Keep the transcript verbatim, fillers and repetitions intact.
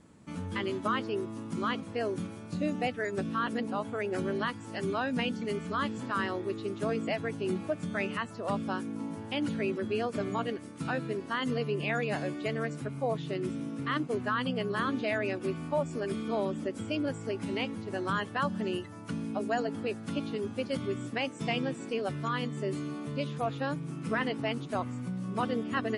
An inviting, light-filled, two-bedroom apartment offering a relaxed and low-maintenance lifestyle which enjoys everything Footscray has to offer. Entry reveals a modern, open-plan living area of generous proportions, ample dining and lounge area with porcelain floors that seamlessly connect to the large balcony, a well-equipped kitchen fitted with Smeg stainless steel appliances, dishwasher, granite benchtops, modern cabinet